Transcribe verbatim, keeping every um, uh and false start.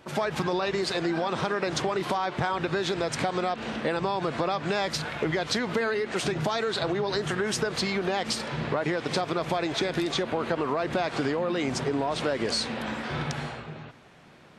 Fight for the ladies in the one hundred twenty-five pound division. That's coming up in a moment. But up next, we've got two very interesting fighters, and we will introduce them to you next, right here at the Tough Enough Fighting Championship. We're coming right back to the Orleans in Las Vegas.